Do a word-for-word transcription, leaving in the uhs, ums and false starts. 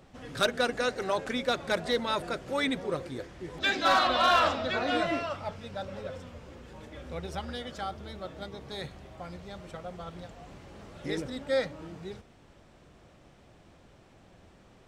घर घर का नौकरी का कर्जे माफ का कोई नहीं पूरा किया। अपनी गल नहीं रख सकते ਤੁਹਾਡੇ ਸਾਹਮਣੇ ਕਿ ਸ਼ਾਂਤਮਈ ਵਰਕਰਾਂ ਦੇ ਉੱਤੇ ਪਾਣੀ ਦੀਆਂ ਪੁਛਾੜਾਂ ਮਾਰਨੀਆਂ ਇਸ ਤਰੀਕੇ